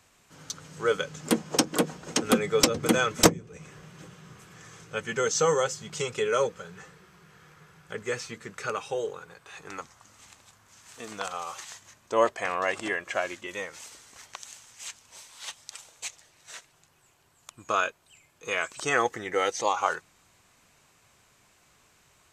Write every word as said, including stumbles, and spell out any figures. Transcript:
rivet. And then it goes up and down freely. Now if your door is so rusty you can't get it open, I guess you could cut a hole in it, in the, in the door panel right here and try to get in. But, yeah, if you can't open your door, it's a lot harder.